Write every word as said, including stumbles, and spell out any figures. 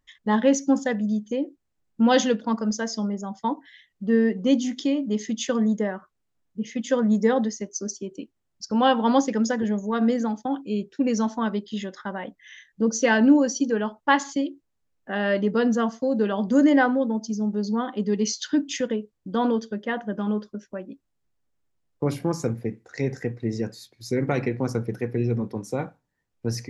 la responsabilité, moi je le prends comme ça sur mes enfants, de, d'éduquer des futurs leaders, des futurs leaders de cette société. Parce que moi, vraiment, c'est comme ça que je vois mes enfants et tous les enfants avec qui je travaille. Donc, c'est à nous aussi de leur passer euh, les bonnes infos, de leur donner l'amour dont ils ont besoin et de les structurer dans notre cadre et dans notre foyer. Franchement, ça me fait très, très plaisir. Tu ne sais même pas à quel point ça me fait très plaisir d'entendre ça. Parce que